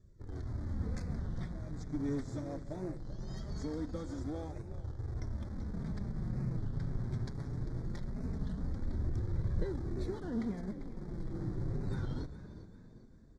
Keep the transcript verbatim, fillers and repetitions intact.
Just give me his uh, funnel. That's all he does is lie. There's children here.